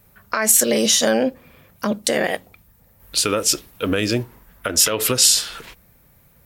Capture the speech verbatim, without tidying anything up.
isolation, I'll do it. So that's amazing and selfless.